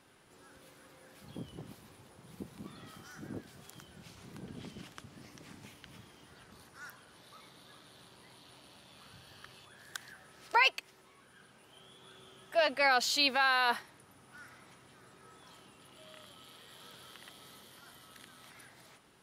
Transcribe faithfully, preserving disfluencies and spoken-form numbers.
Break! Good girl, Shiva.